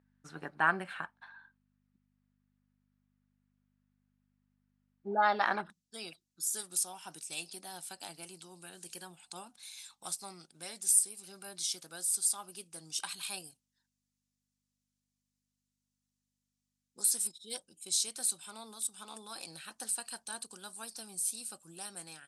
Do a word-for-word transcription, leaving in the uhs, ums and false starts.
بس بجد عندك حق. لا لا انا. الصيف الصيف بصراحة بتلاقيه كده فجأة جالي دور برد كده محترم. واصلا برد الصيف غير برد الشتاء، برد الصيف صعب جدا، مش احلى حاجة. بص في الشتاء في الشتاء سبحان الله سبحان الله ان حتى الفاكهة بتاعته كلها فيتامين سي، فكلها مناعة.